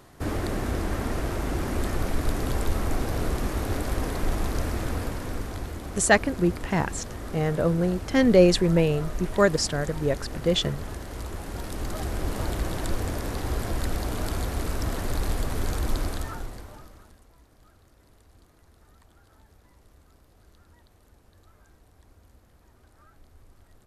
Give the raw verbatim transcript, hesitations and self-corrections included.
The second week passed, and only ten days remained before the start of the expedition.